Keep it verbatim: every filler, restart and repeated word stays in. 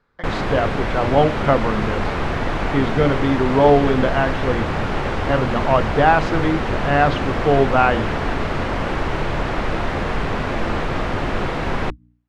Next step, which I won't cover in this, is going to be to roll into actually having the audacity to ask for full value.